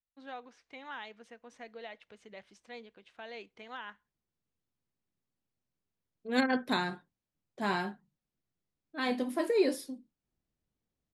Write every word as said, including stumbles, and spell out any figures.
os jogos que tem lá. E você consegue olhar, tipo, esse Death Stranding que eu te falei, tem lá. Ah, tá. Tá. Ah, então vou fazer isso.